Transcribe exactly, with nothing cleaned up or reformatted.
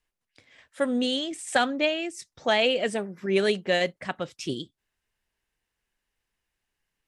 For me, some days play is a really good cup of tea.